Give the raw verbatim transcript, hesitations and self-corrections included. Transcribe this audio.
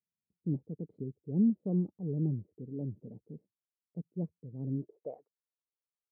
Nettopp et slikt hjem som alle mennesker lengter etter, et hjertevarmt sted.